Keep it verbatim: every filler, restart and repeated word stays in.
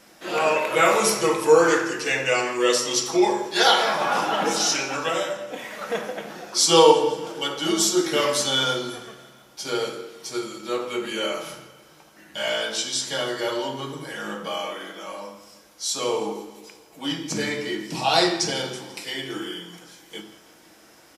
Well, that was the verdict that came down in Restless Court. Yeah. Shit in her bag. So Medusa comes in to, to the W W F, and she's kind of got a little bit of an air about her, you know. So we take a pie tent from catering